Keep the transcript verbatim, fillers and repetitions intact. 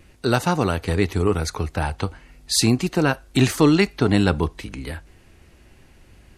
La favola che avete ora ascoltato si intitola Il folletto nella bottiglia.